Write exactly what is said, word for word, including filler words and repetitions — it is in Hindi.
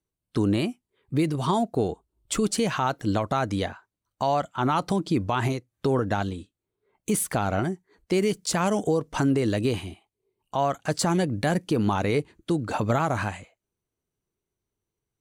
तूने विधवाओं को छूछे हाथ लौटा दिया और अनाथों की बाहें तोड़ डाली। इस कारण तेरे चारों ओर फंदे लगे हैं और अचानक डर के मारे तू घबरा रहा है।